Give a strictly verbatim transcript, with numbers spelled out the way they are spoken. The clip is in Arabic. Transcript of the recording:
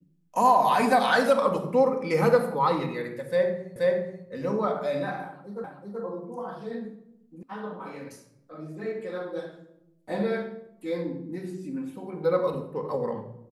اه عايز أبقى- عايز ابقى دكتور لهدف معين، يعني انت فاهم فاهم اللي هو آه لا، عايز ابقى عايز أبقى دكتور عشان حاجه معينه. طب ازاي الكلام ده؟ انا كان نفسي من صغري ان انا ابقى دكتور اورام.